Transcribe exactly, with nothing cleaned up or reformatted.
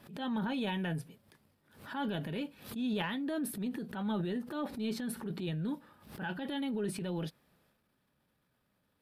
ಪಿತಾಮಹ Adam Smith. ಹಾಗಾದರೆ ಈ ಆ್ಯಡಮ್ ಸ್ಮಿತ್ ತಮ್ಮ ವೆಲ್ತ್ ಆಫ್ ನೇಷನ್ಸ್ ಕೃತಿಯನ್ನು ಪ್ರಕಟಣೆಗೊಳಿಸಿದ ವರ್ಷ